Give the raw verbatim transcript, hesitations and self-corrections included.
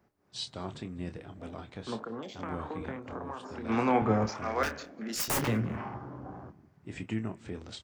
starting near the umbilicus and working out towards the left. Много основать весенние. If you do not feel the